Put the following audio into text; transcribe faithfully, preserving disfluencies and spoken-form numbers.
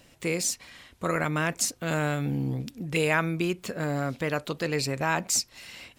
tests programats eh, d'àmbit eh, per a totes les edats